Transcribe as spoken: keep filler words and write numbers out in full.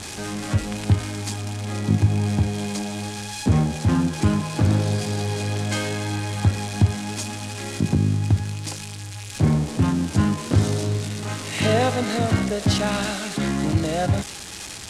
Heaven help the child who never